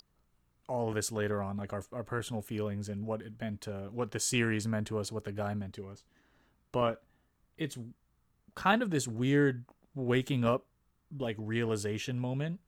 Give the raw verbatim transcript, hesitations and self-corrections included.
all of this later on, like our our personal feelings and what it meant to, what the series meant to us, what the guy meant to us. But it's kind of this weird waking up, like, realization moment